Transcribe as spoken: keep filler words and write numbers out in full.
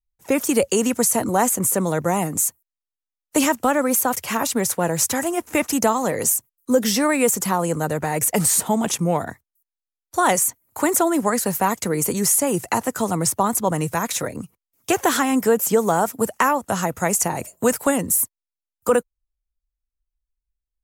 fifty to eighty percent less than similar brands. They have buttery soft cashmere sweaters starting at fifty dollars, luxurious Italian leather bags, and so much more. Plus, Quince only works with factories that use safe, ethical, and responsible manufacturing. Get the high-end goods you'll love without the high price tag with Quince. Go to